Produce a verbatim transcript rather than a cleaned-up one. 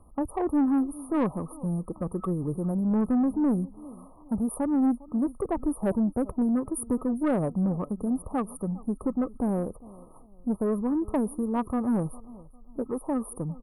I told him how sure Helstonleigh did not agree with him any more than with me, and he suddenly lifted up his head and begged me not to speak a word more against Helston. He could not bear it. If there was one place he loved on earth, it was Helston.